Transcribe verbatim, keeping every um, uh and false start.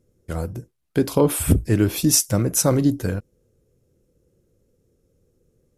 Petrov est le fils d'un médecin militaire.